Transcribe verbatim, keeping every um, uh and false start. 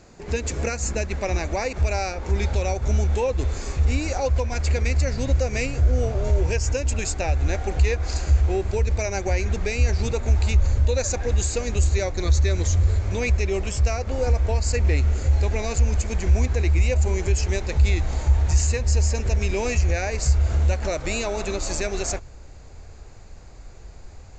Importante para a cidade de Paranaguá e para, para o litoral como um todo, e automaticamente ajuda também o, o restante do estado, né? Porque o Porto de Paranaguá indo bem ajuda com que toda essa produção industrial que nós temos no interior do estado, ela possa ir bem. Então para nós é um motivo de muita alegria, foi um investimento aqui de cento e sessenta milhões de reais da Klabin, onde nós fizemos essa